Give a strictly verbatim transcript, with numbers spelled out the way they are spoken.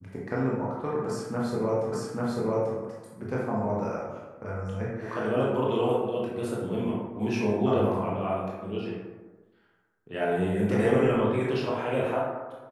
بتتكلم اكتر، بس في نفس الوقت بس في نفس الوقت بت- بتفهم بعض اقل. فاهم ازاي؟ وخلي بالك برضو لغة لغة الجسد مهمة ومش موجودة اه. على على التكنولوجيا. يعني انت دايما لما تيجي تشرح حاجة لحد